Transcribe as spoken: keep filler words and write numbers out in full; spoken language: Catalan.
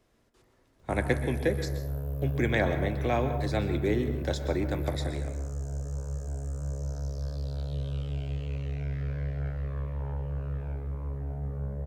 En aquest context, un primer element clau és el nivell d'esperit empresarial.